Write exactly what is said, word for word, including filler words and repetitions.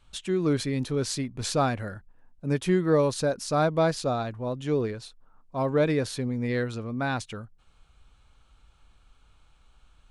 drew Lucy into a seat beside her, and the two girls sat side by side while Julius, already assuming the airs of a master,